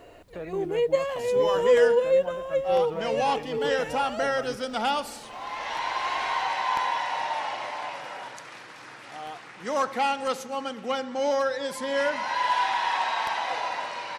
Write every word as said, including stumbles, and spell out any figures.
who are here. Uh, Milwaukee Mayor Tom Barrett is in the House. Uh, your Congresswoman Gwen Moore is here.